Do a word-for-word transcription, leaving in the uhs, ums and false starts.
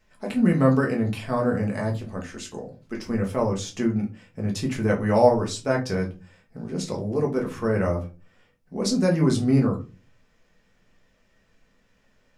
I can remember an encounter in acupuncture school between a fellow student and a teacher that we all respected and were just a little bit afraid of. It wasn't that he was mean or